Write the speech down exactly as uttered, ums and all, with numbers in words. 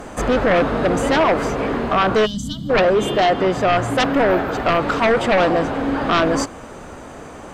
People themselves, uh, there are some ways that there's a subtle uh, cultural and uh,